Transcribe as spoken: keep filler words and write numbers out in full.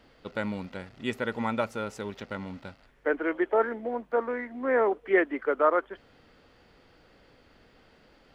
pe munte. Este recomandat să se urce pe munte. Pentru iubitorii muntelui nu e o piedică, dar acest